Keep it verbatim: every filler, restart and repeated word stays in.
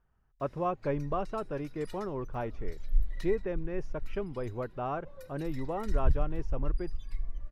અથવા કૈમ્બાસા તરીકે પણ ઓળખાય છે, જે તેમને સક્ષમ વહીવટદાર અને યુવાન રાજાને સમર્પિત